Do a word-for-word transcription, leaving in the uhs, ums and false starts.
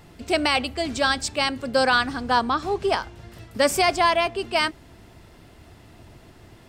ਇੱਥੇ ਮੈਡੀਕਲ ਜਾਂਚ ਕੈਂਪ ਦੌਰਾਨ ਹੰਗਾਮਾ ਹੋ ਗਿਆ। ਦੱਸਿਆ ਜਾ ਰਿਹਾ ਹੈ ਕਿ ਕੈਂਪ